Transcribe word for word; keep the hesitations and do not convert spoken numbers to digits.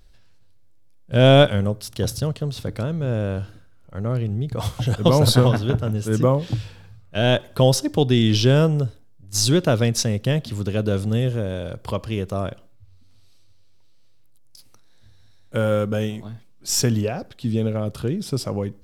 Euh, une autre petite question, Kim. Ça fait quand même euh, une heure et demie qu'on c'est bon, ça passe vite en esti. C'est bon. Euh, conseil pour des jeunes dix-huit à vingt-cinq ans qui voudraient devenir euh, propriétaires? Euh, ben, ouais. Céliap qui vient de rentrer, ça, ça va être